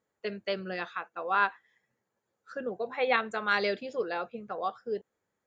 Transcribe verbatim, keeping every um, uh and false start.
เต็ม ๆ เลยอะค่ะ แต่ว่า คือหนูก็พยายามจะมาเร็วที่สุดแล้ว เพียงแต่ว่าคือ